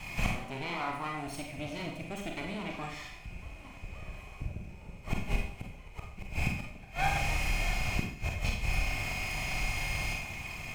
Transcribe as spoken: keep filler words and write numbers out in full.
Intérêt à avoir sécurisé un petit peu ce que tu as mis dans les poches.